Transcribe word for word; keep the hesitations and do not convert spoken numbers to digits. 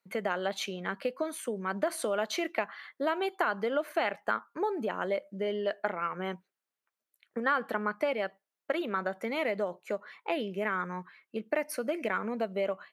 dalla Cina, che consuma da sola circa la metà dell'offerta mondiale del rame. Un'altra materia prima da tenere d'occhio è il grano. Il prezzo del grano davvero